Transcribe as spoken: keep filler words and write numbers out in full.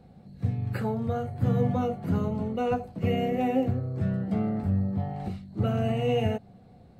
Come back, come back, come back here. My